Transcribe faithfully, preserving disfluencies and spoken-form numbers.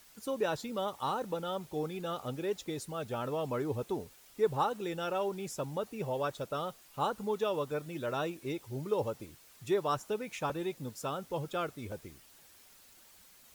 ઓગણીસો બ્યાશીમાં આર બનામ કોનીના અંગ્રેજ કેસમાં જાણવા મળ્યું હતું કે ભાગ લેનારાઓની સંમતિ હોવા છતાં હાથમોજા વગરની લડાઈ એક હુમલો હતી જે વાસ્તવિક શારીરિક નુકસાન પહોંચાડતી હતી.